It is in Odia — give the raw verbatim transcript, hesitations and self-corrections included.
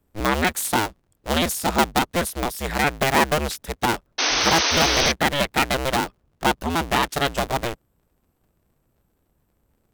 ମାନେକ୍‌ଶ ଉଣେଇଶହ ବତିଶ ମସିହାରେ ଡେରାଡୁନ୍ ସ୍ଥିତ ଭାରତୀୟ ମିଲିଟାରୀ ଏକାଡେମୀର ପ୍ରଥମ ବ୍ୟାଚ୍‌ରେ ଯୋଗ ଦେଇଥିଲେ।